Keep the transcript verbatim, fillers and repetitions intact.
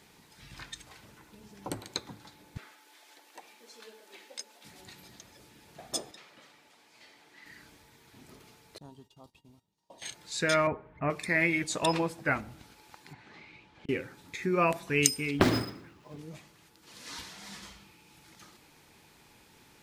So, okay, it's almost done. Here, two of the